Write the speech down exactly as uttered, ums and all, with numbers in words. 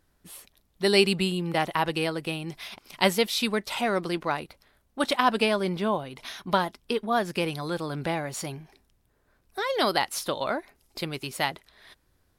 The lady beamed at Abigail again, as if she were terribly bright, which Abigail enjoyed, but it was getting a little embarrassing. "I know that store," Timothy said.